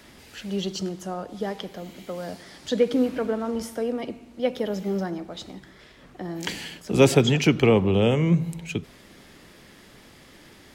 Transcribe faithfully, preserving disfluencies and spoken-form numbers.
przybliżyć nieco, jakie to były, przed jakimi problemami stoimy i jakie rozwiązania właśnie są. Zasadniczy problem, przed